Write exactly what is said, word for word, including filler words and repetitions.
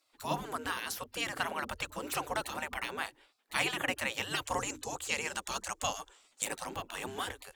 கோபம் வந்தா சுத்தி இருக்கிறவங்கள பத்தி கொஞ்சம் கூட கவலைப்படாம கையில கிடைக்கிற எல்லா பொருளையும் தூக்கி எறியறத பாக்குறப்போ எனக்கு ரொம்ப பயமா இருக்கு.